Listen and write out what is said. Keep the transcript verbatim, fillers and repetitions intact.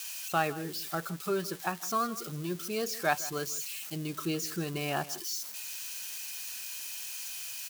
Fibers are composed of axons of nucleus gracilis and nucleus cuneatus.